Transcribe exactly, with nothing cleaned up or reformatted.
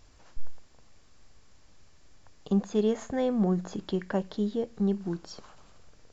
интересные мультики какие нибудь